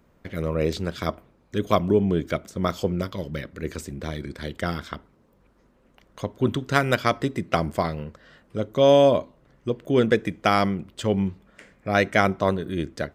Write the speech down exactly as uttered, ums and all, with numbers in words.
การเรสนะครับด้วยความร่วมมือกับสมาคมนักออกแบบเรขสินไทยหรือไทก้าครับขอบคุณทุกท่านนะครับที่ติดตามฟังแล้วก็รบกวนไปติดตามชมรายการตอนอื่นๆจาก